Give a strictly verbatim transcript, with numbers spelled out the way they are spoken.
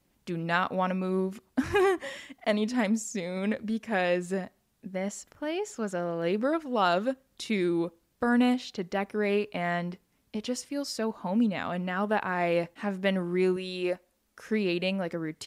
do not want to move anytime soon because this place was a labor of love to furnish, to decorate, and it just feels so homey now. And now that I have been really creating like a routine